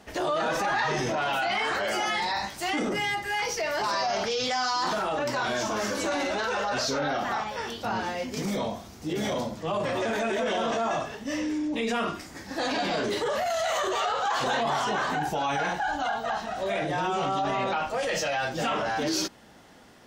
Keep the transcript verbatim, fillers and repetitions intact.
どう全然全然やってない人いますよ。パエリーラ一緒や。パエリーラいいよ。好，第三。咁快咩 ？OK，有。かっこいいでしょ、やんちゃん。